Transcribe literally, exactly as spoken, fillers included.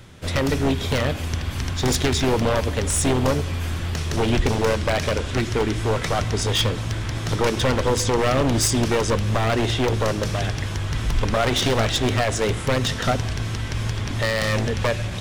ten degree cant, so this gives you a more of a concealment where you can wear it back at a three thirty-four o'clock position. I'll go ahead and turn the holster around. You see there's a body shield on the back. The body shield actually has a French cut, and that